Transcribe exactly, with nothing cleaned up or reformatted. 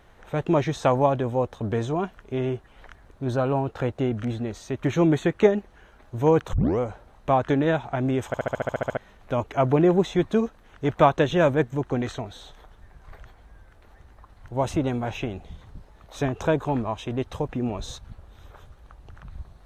Faites-moi juste savoir de votre besoin et nous allons traiter business. C'est toujours Monsieur Ken, votre partenaire, ami et frère. Donc abonnez-vous surtout et partagez avec vos connaissances. Voici les machines. C'est un très grand marché, il est trop immense.